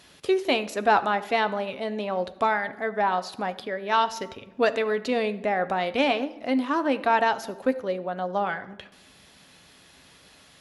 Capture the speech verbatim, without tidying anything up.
Two things about my family in the old barn aroused my curiosity: what they were doing there by day, and how they got out so quickly when alarmed.